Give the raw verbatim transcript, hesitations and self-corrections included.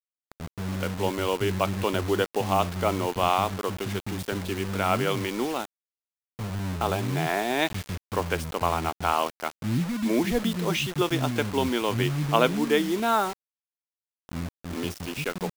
Teplomilovi pak to nebude pohádka nová, protože tu jsem ti vyprávěl minule. Ale ne, protestovala Natálka. Může být o Šídlovi a Teplomilovi, ale bude jiná. Myslíš jako